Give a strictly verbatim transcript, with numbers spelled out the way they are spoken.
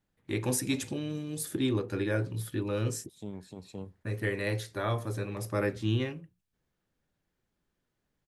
E aí consegui, tipo, uns freela, tá ligado? Uns freelance Sim, sim, sim. na internet e tal, fazendo umas paradinhas.